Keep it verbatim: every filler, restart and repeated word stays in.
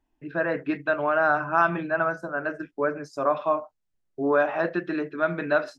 دي فرقت جدا، وانا هعمل ان انا مثلا انزل في وزني الصراحه. وحته الاهتمام بالنفس